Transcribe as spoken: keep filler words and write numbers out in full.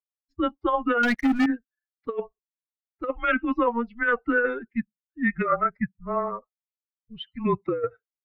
सब समझाने के लिए, तब तब मेरे को समझ में आता है कि ये गाना कितना मुश्किल होता है।